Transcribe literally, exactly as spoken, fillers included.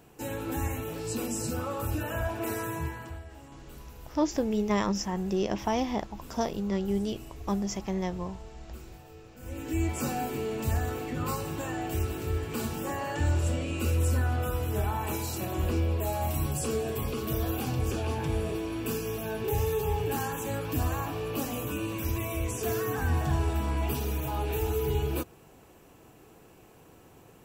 Close to midnight on Sunday, a fire had occurred in a unit on the second level.